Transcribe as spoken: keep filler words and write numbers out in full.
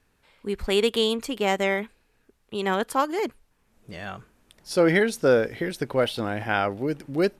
We play the game together. You know, it's all good. Yeah. So here's the here's the question I have with with